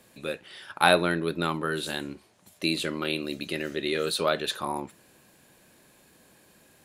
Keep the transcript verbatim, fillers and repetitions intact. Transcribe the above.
but I learned with numbers, and these are mainly beginner videos, so I just call them